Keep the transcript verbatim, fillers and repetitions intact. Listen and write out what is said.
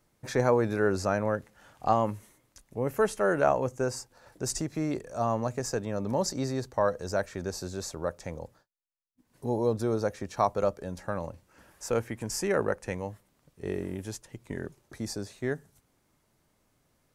Actually, how we did our design work. Um, when we first started out with this, this teepee, um, like I said, you know, the most easiest part is actually this is just a rectangle. What we'll do is actually chop it up internally. So if you can see our rectangle, uh, you just take your pieces here,